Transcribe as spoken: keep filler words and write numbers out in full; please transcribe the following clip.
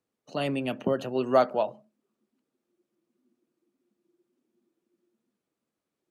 Climbing a portable rock wall.